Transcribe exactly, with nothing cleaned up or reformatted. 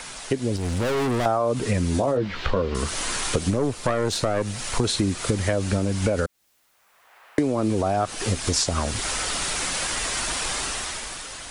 It was a very loud and large purr, but no fireside pussy could have done it better. Everyone laughed at the sound.